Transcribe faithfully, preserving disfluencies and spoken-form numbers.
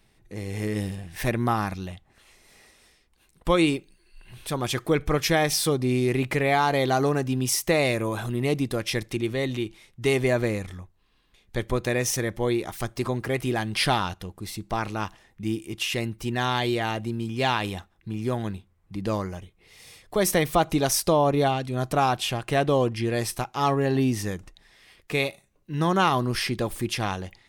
eh, fermarle. Poi insomma c'è quel processo di ricreare l'alone di mistero, e un inedito a certi livelli deve averlo per poter essere poi a fatti concreti lanciato. Qui si parla di centinaia di migliaia, milioni di dollari. Questa è infatti la storia di una traccia che ad oggi resta unreleased, che non ha un'uscita ufficiale,